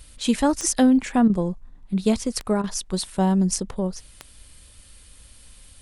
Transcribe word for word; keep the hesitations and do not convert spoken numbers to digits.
She felt its own tremble, and yet its grasp was firm and supportive.